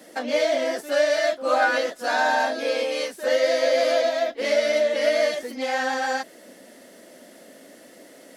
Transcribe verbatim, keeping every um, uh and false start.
Мессы кольца лисы.